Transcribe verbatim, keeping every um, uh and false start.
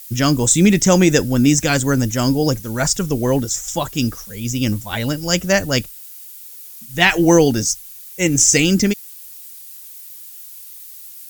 jungle. So you mean to tell me that when these guys were in the jungle, like, the rest of the world is fucking crazy and violent like that? Like, that world is insane to me.